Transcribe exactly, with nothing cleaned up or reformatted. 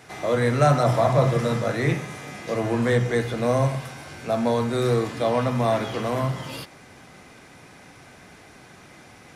அவர் எல்லாம் நான் பாப்பா சொன்னது மாதிரி ஒரு உண்மையை பேசணும், நம்ம வந்து கவனமாக இருக்கணும்.